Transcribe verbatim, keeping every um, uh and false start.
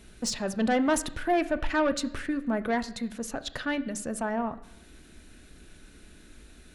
First husband, I must pray for power to prove my gratitude for such kindness as I ought.